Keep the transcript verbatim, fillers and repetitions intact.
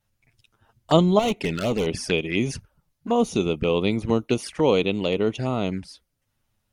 Unlike in other cities, most of the buildings weren't destroyed in later times.